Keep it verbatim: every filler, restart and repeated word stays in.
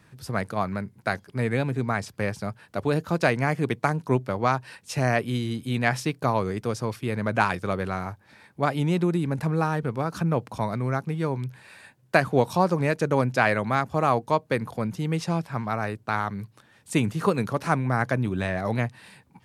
สมัยก่อนมันแต่ในเรื่องมันคือ MySpace เนาะแต่พูดให้เข้าใจง่ายคือไปตั้งกลุ่มแบบว่าแชร์อีอีนัสซี่กอลหรือตัวโซเฟียเนี่ยมาด่าอยู่ตลอดเวลาว่าอีนี่ดูดิมันทำลายแบบว่าขนบของอนุรักษ์นิยมแต่หัวข้อตรงนี้จะโดนใจเรามากเพราะเราก็เป็นคนที่ไม่ชอบทำอะไรตามสิ่งที่คนอื่นเขาทำมากันอยู่แล้วไง